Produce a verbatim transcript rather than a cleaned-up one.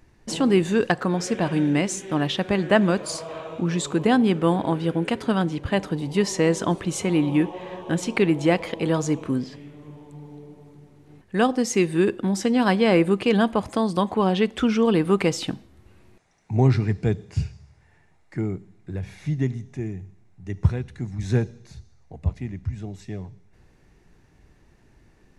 La des vœux a commencé par une messe dans la chapelle d'Amotz, où jusqu'au dernier banc, environ quatre-vingt-dix prêtres du diocèse emplissaient les lieux, ainsi que les diacres et leurs épouses. Lors de ces vœux, Monseigneur Hayet a évoqué l'importance d'encourager toujours les vocations. Moi, je répète que la fidélité des prêtres que vous êtes, en particulier les plus anciens,